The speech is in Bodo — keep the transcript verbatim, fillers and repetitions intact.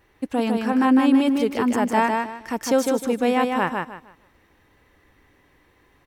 निफ्राय ओंखारनानै मेट्रिक आनजादा खाथियाव सफैबाय आफा।